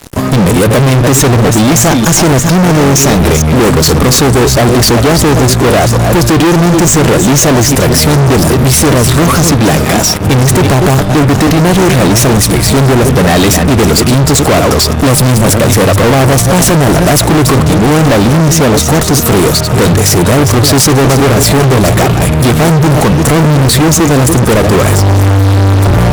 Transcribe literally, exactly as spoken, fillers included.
Inmediatamente se le moviliza hacia la cámara de sangre, luego se procede al desollado descuerado. Posteriormente se realiza la extracción de las vísceras rojas y blancas. En esta etapa, el veterinario realiza la inspección de las penales y de los quintos cuadros. Las mismas que al ser aprobadas pasan a la báscula y continúan la línea hacia los cuartos fríos, donde se da el proceso de maduración de la carne, llevando un control minucioso de las temperaturas.